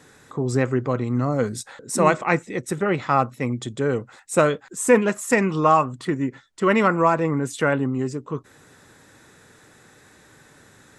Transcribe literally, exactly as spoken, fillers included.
everybody knows. So mm. I, I, it's a very hard thing to do. So send let's send love to the to anyone writing an Australian musical.